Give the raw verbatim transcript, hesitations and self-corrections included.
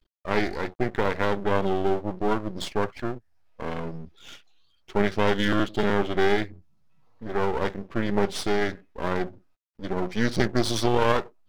I, I think I have gone a little overboard with the structure. Um, twenty-five years, ten hours a day, you know, I can pretty much say, I, you know, if you think this is a lot,